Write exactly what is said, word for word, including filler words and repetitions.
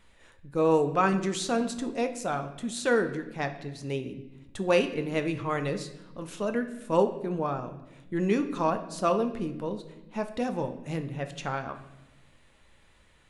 Go, bind your sons to exile, to serve your captives' need, to wait in heavy harness on fluttered folk and wild, your new-caught sullen peoples, half devil and half child.